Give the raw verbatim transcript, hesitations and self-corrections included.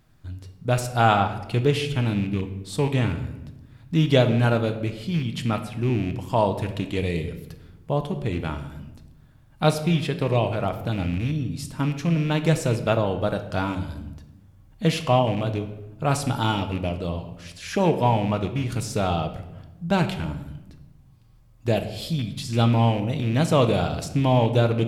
بس عهد که بشکنند و سوگند، دیگر نرود به هیچ مطلوب خاطر که گرفت با تو پیوند. از پیش تو راه رفتنم نیست، همچون مگس از برابر قند. عشق آمد و رسم عقل برداشت، شوق آمد و بیخ صبر برکند. در هیچ زمانه ای نزاده است مادر به